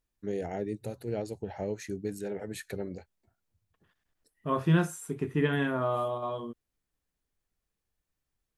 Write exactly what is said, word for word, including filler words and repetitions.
ما عادي، انت هتقولي عايز اكل حواوشي وبيتزا، انا ما بحبش الكلام ده. هو في ناس كتير يعني آه،